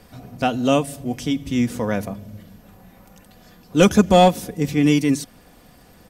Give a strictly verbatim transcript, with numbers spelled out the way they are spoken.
that love will keep you forever. Look above if you need inspiration.